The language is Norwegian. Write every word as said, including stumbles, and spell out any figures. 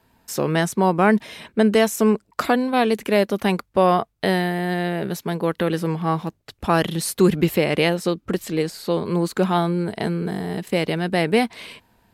Så med småbarn. Men det som kan være litt greit å tenke på eh, hvis man går til å liksom ha hatt par storbyferie, så plutselig så nå skulle ha en, en ferie med baby,